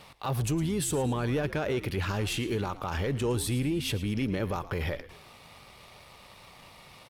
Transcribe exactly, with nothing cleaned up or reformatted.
افجویی Somalia کا ایک رہائشی علاقہ ہے جو زیریں شبیلی میں واقع ہے۔